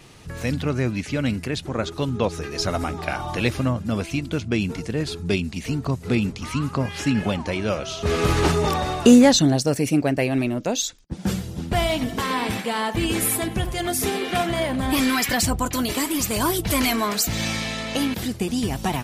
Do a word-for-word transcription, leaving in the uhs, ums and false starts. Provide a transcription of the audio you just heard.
Centro de Audición en Crespo Rascón doce de Salamanca. Teléfono novecientos veintitrés veinticinco veinticinco cincuenta y dos. Y ya son las doce y cincuenta y un minutos. Ven a Gadis, el precio no es un problema. En nuestras oportunidades de hoy tenemos... En Frutería para